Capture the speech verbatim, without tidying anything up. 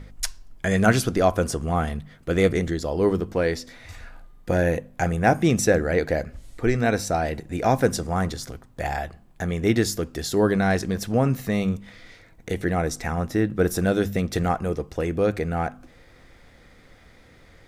And then not just with the offensive line, but they have injuries all over the place. But, I mean, that being said, right, okay, putting that aside, the offensive line just looked bad. I mean, they just look disorganized. I mean, it's one thing if you're not as talented, but it's another thing to not know the playbook and not